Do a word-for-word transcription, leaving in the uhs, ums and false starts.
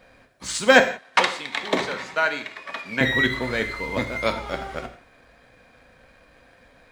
Sve osim kuća stari nekoliko vekova.